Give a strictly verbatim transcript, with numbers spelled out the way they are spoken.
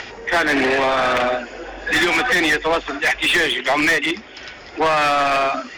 كان انه اليوم الثاني يتواصل الاحتجاج العمالي و